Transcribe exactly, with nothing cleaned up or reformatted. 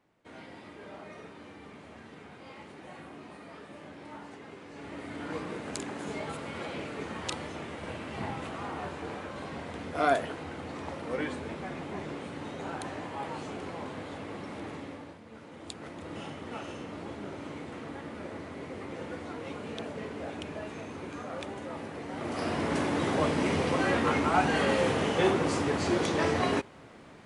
Alright. What is it?